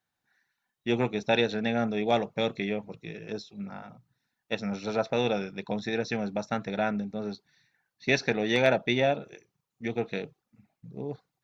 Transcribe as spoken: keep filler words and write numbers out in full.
Yo creo que estarías renegando igual o peor que yo, porque es una, es una raspadura de, de consideración, es bastante grande. Entonces, si es que lo llegara a pillar, eh, yo creo que uf,